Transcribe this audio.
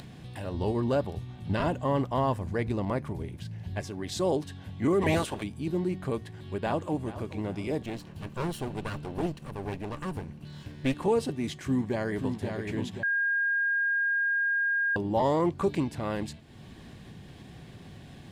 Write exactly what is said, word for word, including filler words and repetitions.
at a lower level, not on-off of regular microwaves. As a result, your meals will be evenly cooked without overcooking on the edges and also without the weight of a regular oven. Because of these true variable temperatures, long cooking times